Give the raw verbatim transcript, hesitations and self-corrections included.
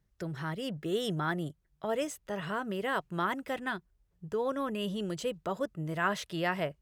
तुम्हारी बेईमानी और इस तरह मेरा अपमान करना, दोनों ने ही मुझे बहुत निराश किया है।